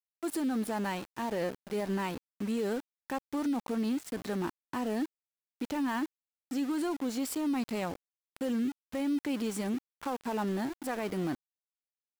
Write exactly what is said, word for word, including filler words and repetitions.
जोनोम जानाय आरो देरनाय, बियो कापुर नखरनि सोद्रोमा आरो बिथाङा जिगुजौ गुजिसे मायथाइयाव फिल्म प्रेम कैदिजों फाव खालामनो जागायदोंमोन।